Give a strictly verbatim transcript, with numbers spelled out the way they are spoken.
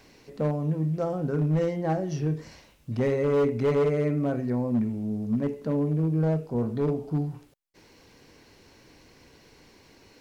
Mettons-nous dans le ménage, gai, gai, marions-nous, mettons-nous la corde au cou.